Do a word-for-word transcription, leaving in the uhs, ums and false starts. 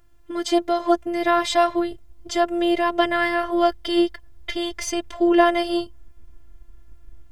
मुझे बहुत निराशा हुई जब मेरा बनाया हुआ केक ठीक से फूला नहीं।